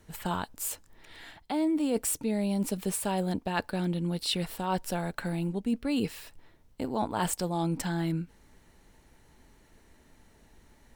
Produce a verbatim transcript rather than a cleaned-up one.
thoughts. And the experience of the silent background in which your thoughts are occurring will be brief. It won't last a long time.